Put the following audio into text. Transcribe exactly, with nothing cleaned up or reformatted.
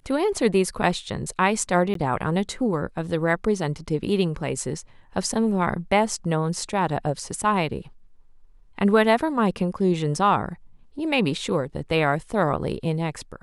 To answer these questions, I started out on a tour of the representative eating places of some of our best-known strata of society. And whatever my conclusions are, you may be sure that they are thoroughly inexpert.